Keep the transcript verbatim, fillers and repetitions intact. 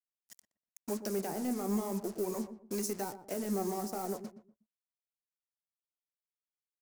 Mutta mitä enemmän mä oon puhunut, niin sitä enemmän mä oon saanut